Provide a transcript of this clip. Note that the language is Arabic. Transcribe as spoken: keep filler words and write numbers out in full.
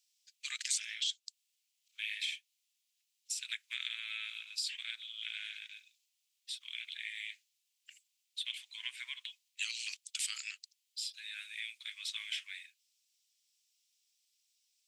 دورك تسأل يا يوسف. ماشي، أسألك بقى سؤال. سؤال إيه؟ سؤال في الجغرافيا برضو؟ يلا اتفقنا، بس يعني إيه ممكن يبقى صعب شوية.